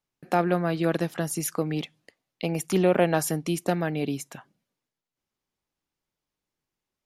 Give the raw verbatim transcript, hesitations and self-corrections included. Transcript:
Retablo mayor de Francisco Mir, en estilo renacentista manierista.